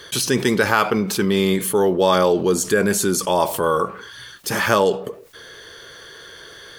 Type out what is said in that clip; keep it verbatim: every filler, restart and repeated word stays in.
Interesting thing to happen to me for a while was Dennis's offer to help